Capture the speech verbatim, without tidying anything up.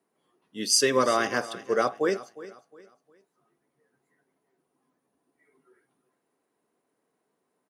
You see what I have to put up with?